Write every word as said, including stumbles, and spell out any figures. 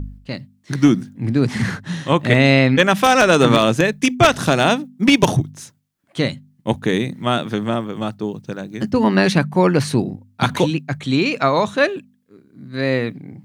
כן. גדוד. גדוד. אוקיי. ונפל על הדבר הזה, טיפת חלב מבחוץ. כן. אוקיי, ומה הטור רוצה להגיד? הטור אומר שהכל אסור. הכלי, האוכל, ו...